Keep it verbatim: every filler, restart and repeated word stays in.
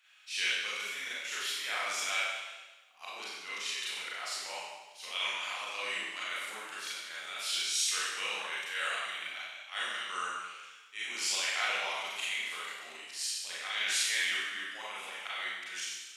shit. But the thing that trips me out is that I was negotiating to play basketball, so I don't know how the hell you would find a forty percent, man. That's just straight will right there. I mean, I, I remember it was like I had to walk with Kane for a couple weeks. Like, I understand your, your point of like, I mean, there's